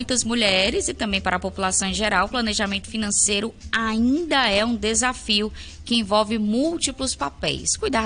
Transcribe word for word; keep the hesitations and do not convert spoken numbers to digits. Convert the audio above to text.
muitas mulheres e também para a população em geral, o planejamento financeiro ainda é um desafio que envolve múltiplos papéis. Cuidar